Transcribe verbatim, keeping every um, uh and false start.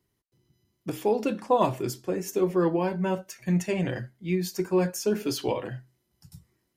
The folded cloth is placed over a wide-mouthed container used to collect surface water.